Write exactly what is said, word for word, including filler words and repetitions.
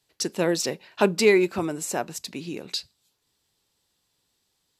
to Thursday. How dare you come on the Sabbath to be healed?